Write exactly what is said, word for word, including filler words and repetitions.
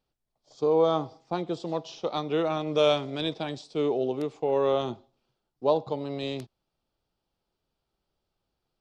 So uh, thank you so much, Andrew, and uh, many thanks to all of you for uh, welcoming me